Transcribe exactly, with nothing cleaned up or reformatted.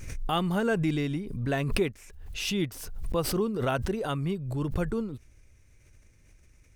आम्हाला दिलेली blankets, sheets पसरून रात्री आम्ही गुरफटून